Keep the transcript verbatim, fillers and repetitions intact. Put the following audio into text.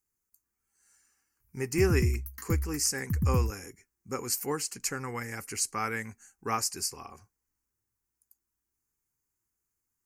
Midili quickly sank Oleg, but was forced to turn away after spotting Rostislav.